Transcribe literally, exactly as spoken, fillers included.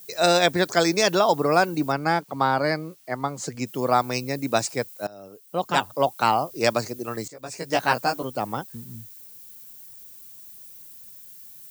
uh, episode kali ini adalah obrolan di mana kemarin emang segitu ramainya di basket uh, lokal. Ya, lokal, ya basket Indonesia, basket Jakarta terutama. Mm-hmm.